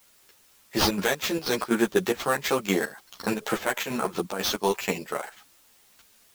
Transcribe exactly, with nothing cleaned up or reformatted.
His inventions included the differential gear and the perfection of the bicycle chain drive.